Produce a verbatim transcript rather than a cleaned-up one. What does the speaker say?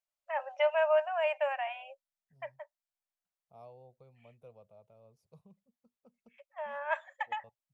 अब जो मैं बोलूं वही दोहराई। हम्म, हाँ वो कोई मंत्र बताता है उसको। हाँ। बहुत